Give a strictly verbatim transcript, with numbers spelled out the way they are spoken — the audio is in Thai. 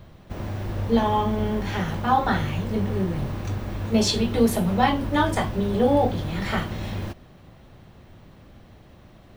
ลองหาเป้าหมายอื่นๆในชีวิตดูสมมติว่านอกจากมีลูกอย่างเงี้ยค่ะ